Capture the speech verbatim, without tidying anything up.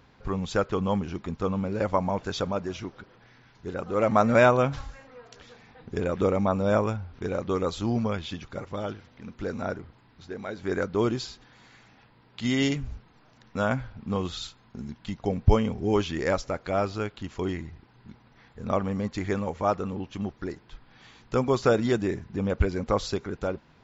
pronunciar teu nome, Juca, então não me leva a mal ter chamado de Juca. Vereadora Manuela, vereadora Manuela, vereadora Zuma, Gídio Carvalho, aqui no plenário, os demais vereadores que, né, nos, que compõem hoje esta casa, que foi enormemente renovada no último pleito. Então, gostaria de, de me apresentar ao secretário